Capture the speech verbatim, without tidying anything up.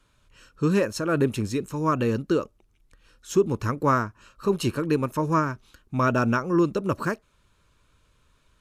Hứa hẹn sẽ là đêm trình diễn pháo hoa đầy ấn tượng. Suốt một tháng qua, không chỉ các đêm bắn pháo hoa mà Đà Nẵng luôn tấp nập khách.